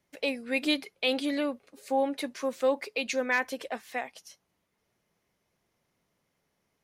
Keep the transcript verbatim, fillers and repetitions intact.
A rigid, angular form to provoke a dramatic effect.